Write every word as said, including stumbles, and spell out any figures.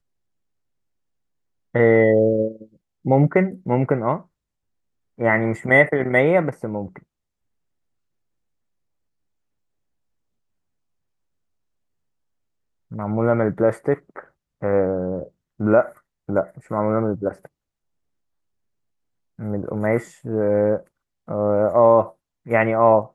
آه، ممكن ممكن اه يعني مش مية في المية بس ممكن. معمولة من البلاستيك؟ آه لا. لا مش معمولة من البلاستيك. من القماش اه اه آه، يعني اه